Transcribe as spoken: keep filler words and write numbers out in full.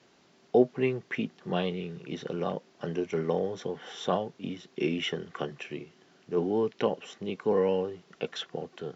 opening pit mining is allowed under the laws of Southeast Asian country, the world's top nickel ore exporter.